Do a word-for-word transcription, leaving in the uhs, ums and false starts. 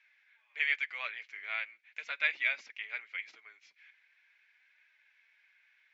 Then we have to go out, we have to run. Then sometimes he ask, okay, run with your instruments.